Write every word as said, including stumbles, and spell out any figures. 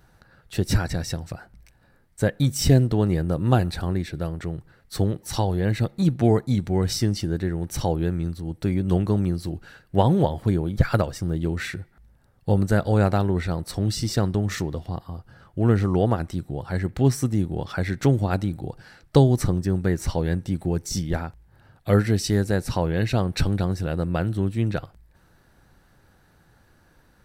却恰恰相反，在一千多年的漫长历史当中，从草原上一波一波兴起的这种草原民族，对于农耕民族往往会有压倒性的优势。我们在欧亚大陆上从西向东数的话啊，无论是罗马帝国还是波斯帝国还是中华帝国，都曾经被草原帝国挤压。而这些在草原上成长起来的蛮族军长，